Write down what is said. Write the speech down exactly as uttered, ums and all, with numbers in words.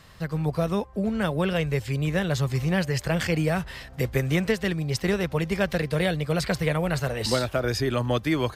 Se ha convocado una huelga indefinida en las oficinas de extranjería dependientes del Ministerio de Política Territorial. Nicolás Castellano, buenas tardes. Buenas tardes, sí. Los motivos